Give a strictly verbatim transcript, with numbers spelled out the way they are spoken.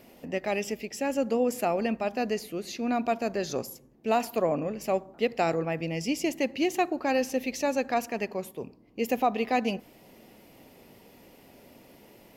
de care se fixează două saule în partea de sus și una în partea de jos. Plastronul, sau pieptarul mai bine zis, este piesa cu care se fixează casca de costum. Este fabricat din